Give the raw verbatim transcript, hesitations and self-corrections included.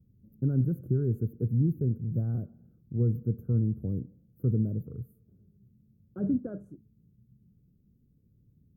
And I'm just curious if, if you think that was the turning point for the metaverse. I think that's